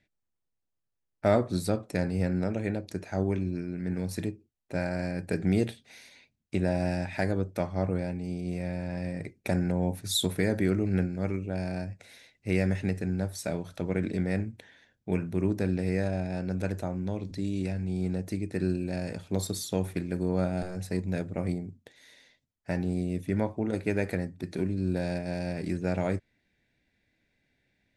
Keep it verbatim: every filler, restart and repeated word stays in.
اه بالظبط، يعني هي النار هنا بتتحول من وسيلة آه، تدمير إلى حاجة بتطهره. يعني آه، كانوا في الصوفية بيقولوا إن النار آه، هي محنة النفس أو اختبار الإيمان، والبرودة اللي هي نزلت على النار دي يعني نتيجة الإخلاص الصافي اللي جوا سيدنا إبراهيم. يعني في مقولة كده كانت بتقول آه، إذا رأيت